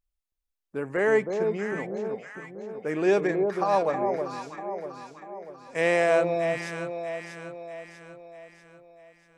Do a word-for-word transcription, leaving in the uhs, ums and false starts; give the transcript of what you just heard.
They're very communal. They live in colonies. And